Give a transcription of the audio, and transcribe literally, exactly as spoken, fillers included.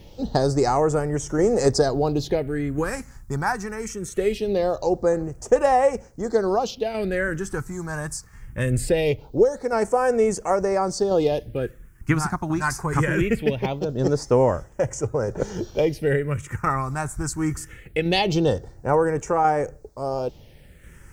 has the hours on your screen. It's at One Discovery Way. The Imagination Station there, open today. You can rush down there in just a few minutes and say, where can I find these? Are they on sale yet? But give not, us a couple weeks. Not quite couple yet. weeks, we'll have them in the store. Excellent. Thanks very much, Carl. And that's this week's Imagine It. Now we're going to try... Uh,